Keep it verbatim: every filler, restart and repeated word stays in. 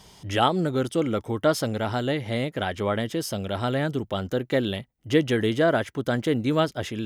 जामनगरचो लखोटा संग्रहालय हें एक राजवाड्याचें संग्रहालयांत रुपांतर केल्लें, जें जडेजा राजपूतांचें निवास आशिल्लें.